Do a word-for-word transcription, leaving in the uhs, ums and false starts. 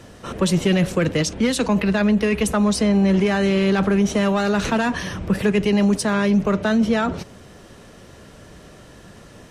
Posiciones fuertes. Y eso, concretamente hoy que estamos en el Día de la Provincia de Guadalajara, pues creo que tiene mucha importancia.